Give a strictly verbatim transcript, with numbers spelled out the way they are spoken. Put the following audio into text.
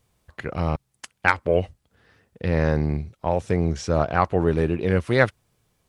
uh, Apple and all things uh, Apple related. And if we have